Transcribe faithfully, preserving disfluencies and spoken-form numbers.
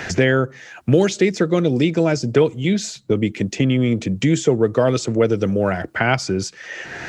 There, more states are going to legalize adult use. They'll be continuing to do so regardless of whether the MORE Act passes.